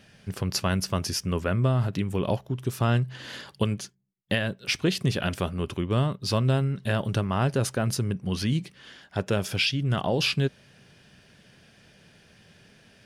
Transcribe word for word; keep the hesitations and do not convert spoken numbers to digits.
vom zweiundzwanzigsten November hat ihm wohl auch gut gefallen. Und er spricht nicht einfach nur drüber, sondern er untermalt das Ganze mit Musik, hat da verschiedene Ausschnitte